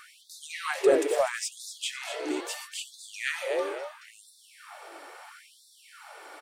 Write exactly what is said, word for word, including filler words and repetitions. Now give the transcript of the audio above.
identify as L G B T Q A.